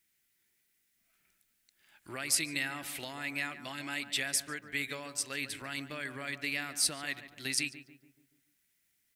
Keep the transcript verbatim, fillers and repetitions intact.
Racing now, flying out, my mate Jasper at big odds, leads Rainbow Road the outside. Lizzie